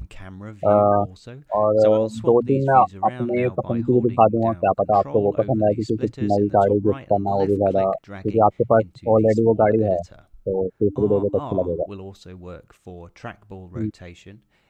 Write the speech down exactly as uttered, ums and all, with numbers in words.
camera view also. So I'll swap these views around now by holding down Control over these splitters in the top right and left, click, dragging into the editor. R will also work for trackball rotation.